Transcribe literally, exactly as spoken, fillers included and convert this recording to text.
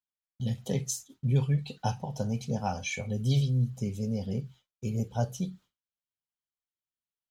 Les textes d'Uruk apportent un éclairage sur les divinités vénérées et les pratiques.